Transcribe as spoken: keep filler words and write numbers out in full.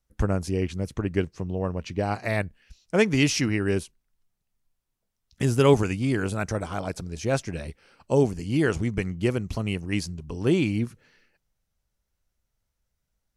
pronunciation. That's pretty good from Lauren, what you got. And I think the issue here is, is that over the years, and I tried to highlight some of this yesterday, over the years, we've been given plenty of reason to believe